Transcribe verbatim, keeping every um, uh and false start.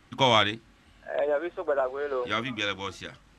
Go away. I have so bad. I will. You have been a boss here.